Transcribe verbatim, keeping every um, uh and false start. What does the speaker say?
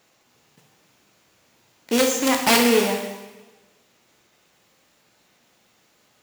песня аллея.